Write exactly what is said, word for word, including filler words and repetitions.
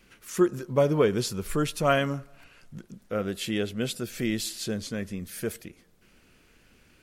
For, by the way, this is the first time uh, that she has missed the feast since nineteen fifty.